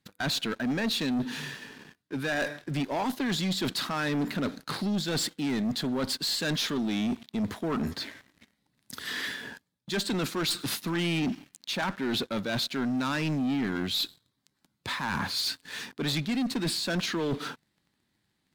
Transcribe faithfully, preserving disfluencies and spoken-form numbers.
Esther, I mentioned that the author's use of time kind of clues us in to what's centrally important. Just in the first three chapters of Esther, nine years pass. But as you get into the central